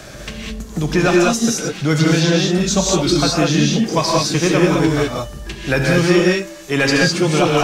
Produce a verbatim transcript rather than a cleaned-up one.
Donc les artistes doivent imaginer une sorte de stratégie pour pouvoir s'en tirer là où on ne veut pas. La durée et la structure de l'art